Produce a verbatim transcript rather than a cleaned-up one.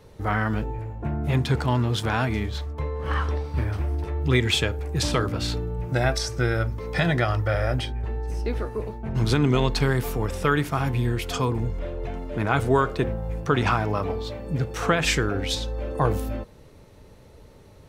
environment and took on those values. Wow. Yeah. Leadership is service. That's the Pentagon badge. Super cool. I was in the military for thirty-five years total. I mean, I've worked at pretty high levels. The pressures are